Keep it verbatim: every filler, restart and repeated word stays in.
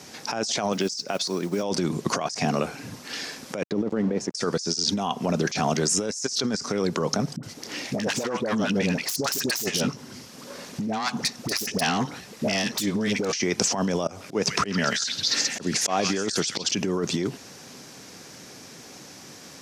has challenges, absolutely. We all do across Canada. But delivering basic services is not one of their challenges. The system is clearly broken. And the federal government made an explicit decision not to sit down and to renegotiate the formula with premiers. Every five years, they're supposed to do a review.